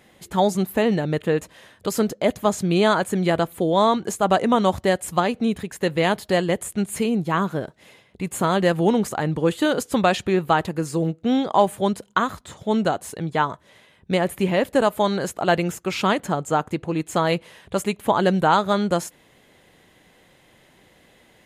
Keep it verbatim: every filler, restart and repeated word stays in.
tausend Fällen ermittelt. Das sind etwas mehr als im Jahr davor, ist aber immer noch der zweitniedrigste Wert der letzten zehn Jahre. Die Zahl der Wohnungseinbrüche ist zum Beispiel weiter gesunken auf rund achthundert im Jahr. Mehr als die Hälfte davon ist allerdings gescheitert, sagt die Polizei. Das liegt vor allem daran, dass